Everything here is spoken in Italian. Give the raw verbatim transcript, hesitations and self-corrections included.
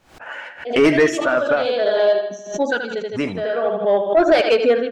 Ed è stata... Scusami se ti interrompo, cos'è che ti è